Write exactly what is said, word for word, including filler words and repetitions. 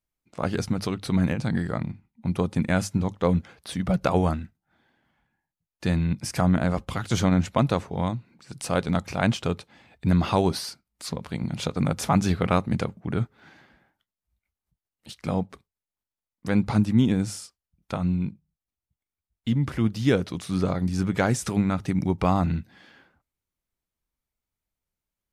war ich erstmal zurück zu meinen Eltern gegangen, um dort den ersten Lockdown zu überdauern. Denn es kam mir einfach praktischer und entspannter vor, diese Zeit in einer Kleinstadt in einem Haus zu verbringen, anstatt in einer zwanzig Quadratmeter Bude. Ich glaube, wenn Pandemie ist, dann implodiert sozusagen diese Begeisterung nach dem Urbanen.